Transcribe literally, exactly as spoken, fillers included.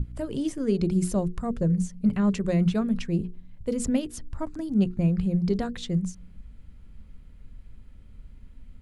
So easily did he solve problems in algebra and geometry that his mates promptly nicknamed him Deductions.